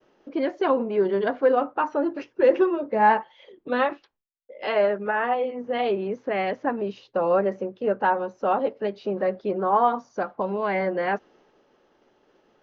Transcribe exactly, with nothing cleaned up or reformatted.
Eu queria ser humilde, eu já fui logo passando em primeiro lugar. Mas é, mas é isso, é essa a minha história, assim, que eu tava só refletindo aqui, nossa, como é, né?